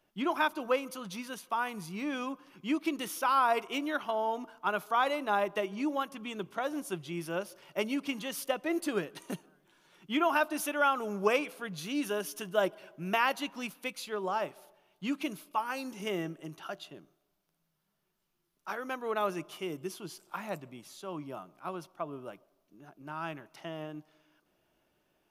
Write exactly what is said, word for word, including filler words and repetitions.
You don't have to wait until Jesus finds you. You can decide in your home on a Friday night that you want to be in the presence of Jesus, and you can just step into it. You don't have to sit around and wait for Jesus to like magically fix your life. You can find him and touch him. I remember when I was a kid, this was, I had to be so young. I was probably like nine or ten.